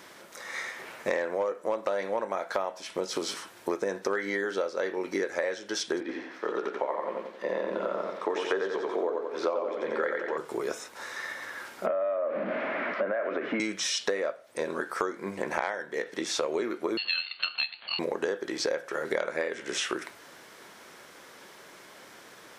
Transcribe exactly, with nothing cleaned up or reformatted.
And what, one thing, one of my accomplishments was within three years I was able to get hazardous duty for the department. And uh, of course, physical court has always been great to work with. Um, and that was a huge step in recruiting and hiring deputies. So we we more deputies after I got a hazardous